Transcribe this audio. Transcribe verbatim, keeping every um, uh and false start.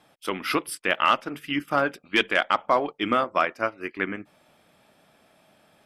Zum Schutz der Artenvielfalt wird der Abbau immer weiter reglementiert.